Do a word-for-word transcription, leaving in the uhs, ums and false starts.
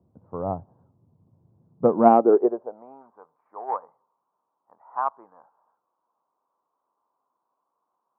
for us, but rather it is a means of joy and happiness